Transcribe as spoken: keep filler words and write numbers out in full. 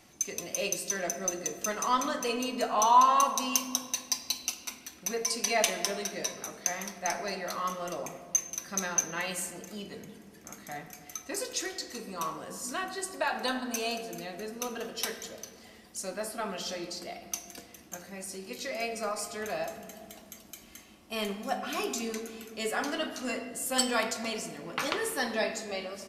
Getting the eggs stirred up really good. For an omelet, they need to all be whipped together really good, okay? That way your omelet will come out nice and even, okay? There's a trick to cooking omelets. It's not just about dumping the eggs in there. There's a little bit of a trick to it. So that's what I'm going to show you today. Okay, so you get your eggs all stirred up. And what I do is I'm going to put sun-dried tomatoes in there. Well, in the sun-dried tomatoes,